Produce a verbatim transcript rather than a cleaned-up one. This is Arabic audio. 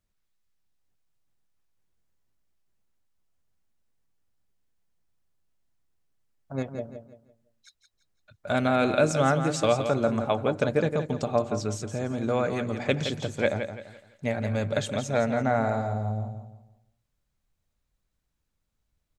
أيوة. انا الازمه عندي بصراحه لما حولت، انا كده كده كنت حافظ، بس فاهم اللي هو ايه، ما بحبش التفرقه. يعني ما يبقاش مثلا انا